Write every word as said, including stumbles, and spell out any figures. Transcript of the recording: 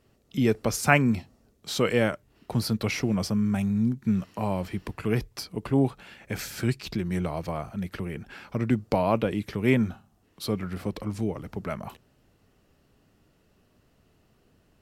i et basseng så er konsentrasjonen, altså mengden av hypokloritt og klor, er fryktelig mye lavere enn i klorin. Hadde du badet i klorin, så hadde du fått alvorlige problemer.